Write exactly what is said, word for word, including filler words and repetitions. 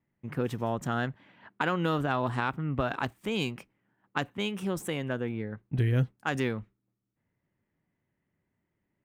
coach of all time. I don't know if that will happen, but I think I think he'll stay another year. Do you? I do.